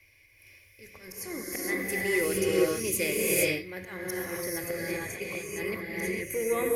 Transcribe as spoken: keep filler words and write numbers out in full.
Il-konsum tal-antibiotiċi niżel ma dawn sfortunatament ikollna nippuhom